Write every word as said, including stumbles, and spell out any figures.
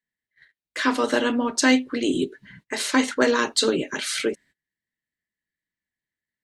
Cafodd yr amodau gwlyb effaith weladwy ar ffrwythau.